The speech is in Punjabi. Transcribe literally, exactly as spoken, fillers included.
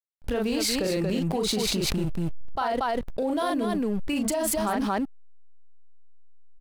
ਪ੍ਰਵੇਸ਼ ਕਰਨ ਦੀ ਕੋਸ਼ਿਸ਼ ਕੀਤੀ, ਪਰ ਉਹਨਾਂ ਨੂੰ ਤੀਜਾ ਸਥਾਨ